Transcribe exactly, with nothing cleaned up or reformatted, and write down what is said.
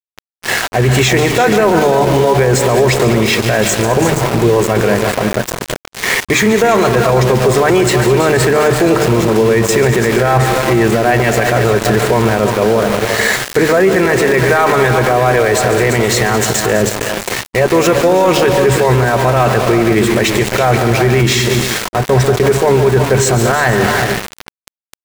А ведь еще не так давно многое из того, что ныне считается нормой, было за гранью фантастики. Еще недавно для того, чтобы позвонить в иной населенный пункт, нужно было идти на телеграф и заранее заказывать телефонные разговоры, предварительно телеграммами договариваясь о времени сеанса связи. И это уже позже телефонные аппараты появились почти в каждом жилище. О том, что телефон будет персональным,